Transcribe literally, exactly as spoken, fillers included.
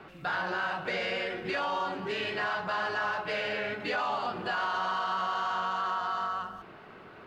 Balla bel biondina, balla bel bionda.